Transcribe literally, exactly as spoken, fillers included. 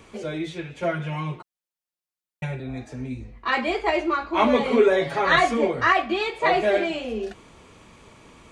So you should have charged your own handing it to me. I did taste my Kool-Aid. I'm a Kool-Aid connoisseur. I did, I did taste okay. it.